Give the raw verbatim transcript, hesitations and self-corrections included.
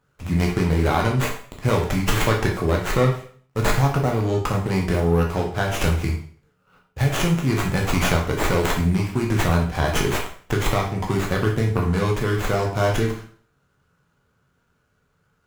You make the made items? Hell, do you just like to collect stuff? Let's talk about a little company in Delaware called Patch Junkie. Patch Junkie is an Etsy shop that sells uniquely designed patches. Their stock includes everything from military-style patches